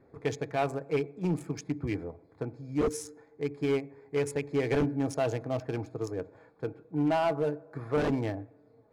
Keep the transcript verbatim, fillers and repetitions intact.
porque esta casa é insubstituível. Portanto, e esse é que é, essa é que é a grande mensagem que nós queremos trazer. Portanto, nada que venha